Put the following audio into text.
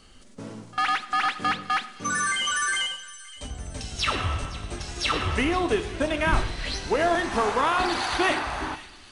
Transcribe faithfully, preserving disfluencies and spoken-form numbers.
The field is thinning out. We're into round six.